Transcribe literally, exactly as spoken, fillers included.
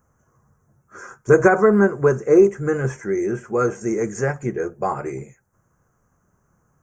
The government with eight ministries was the executive body.